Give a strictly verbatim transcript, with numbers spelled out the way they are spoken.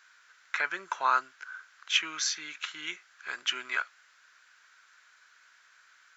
Kevin Kwan, Chew See Kee, and June Yap.